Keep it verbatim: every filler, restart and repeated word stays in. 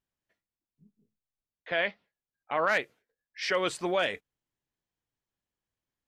Okay? All right. Show us the way.